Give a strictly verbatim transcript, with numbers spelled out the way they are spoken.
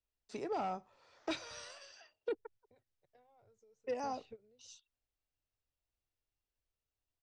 Wie immer. Ja, also ist jetzt Ja, nicht, nicht